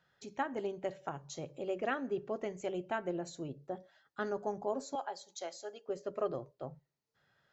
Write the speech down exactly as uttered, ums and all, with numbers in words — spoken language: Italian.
La semplicità delle interfacce e le grandi potenzialità della suite hanno concorso al successo di questo prodotto.